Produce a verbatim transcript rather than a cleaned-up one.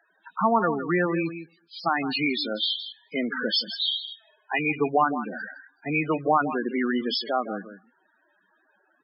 I want to really find Jesus in Christmas. I need the wonder. I need the wonder to be rediscovered.